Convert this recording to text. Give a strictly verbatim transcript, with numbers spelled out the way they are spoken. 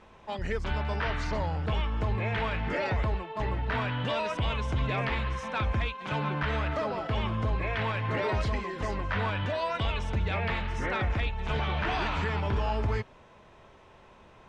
Here's another love song. On the one, yeah. on, the, on the one. Honest, honestly, y'all need to stop hating on the one. On the, on the, on the one, yeah. on, the, on the one. Honestly, y'all need to stop hating on the one. We came a long way.